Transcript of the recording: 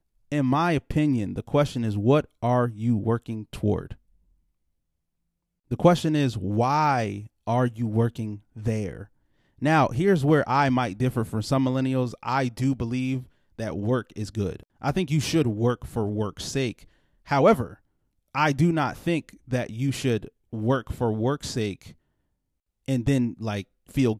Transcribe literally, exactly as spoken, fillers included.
in my opinion, the question is, what are you working toward? The question is, why are you working there? Now, here's where I might differ from some millennials. I do believe that work is good. I think you should work for work's sake. However, I do not think that you should work for work's sake and then like feel